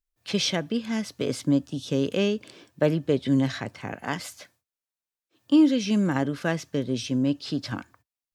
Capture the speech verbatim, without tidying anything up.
که شبیه است به اسم دی کی ای ولی بدون خطر است. این رژیم معروف است به رژیم کیتان.